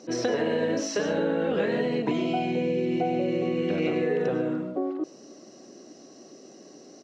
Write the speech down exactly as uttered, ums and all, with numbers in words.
Ce serait bien.